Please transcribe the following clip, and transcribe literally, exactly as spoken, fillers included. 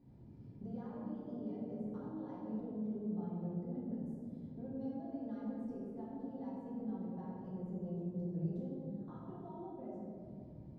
The I B E M is unlikely to include binding commitments. Remember, the United States currently lacks economic backing in its engagement in the region after former President